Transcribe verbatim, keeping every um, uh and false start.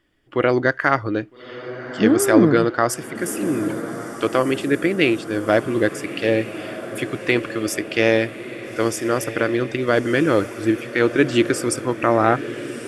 por alugar carro, né. Que aí você alugando Hum. o carro, você fica, assim, totalmente independente, né, vai para o lugar que você quer, fica o tempo que você quer. Então, assim, nossa, pra mim não tem vibe melhor. Inclusive fica aí outra dica, se você for pra lá